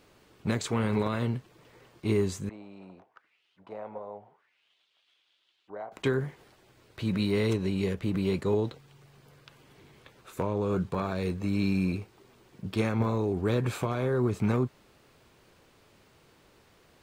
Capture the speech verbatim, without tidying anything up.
Next one in line is the Gamo Raptor P B A, the uh, P B A Gold, followed by the Gamo Red Fire with no